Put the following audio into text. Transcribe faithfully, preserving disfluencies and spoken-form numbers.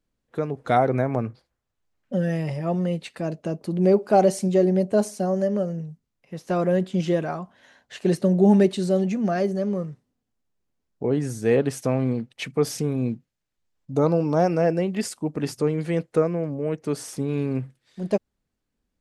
ficando caro, né, mano? É, realmente, cara, tá tudo meio caro assim de alimentação, né, mano? Restaurante em geral. Acho que eles estão gourmetizando demais, né, mano? Pois é, eles estão, tipo assim, dando, não é, não é nem desculpa, eles estão inventando muito, assim, Muita.